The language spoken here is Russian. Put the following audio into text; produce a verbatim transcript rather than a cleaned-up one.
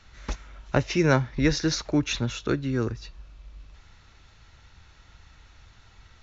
афина если скучно что делать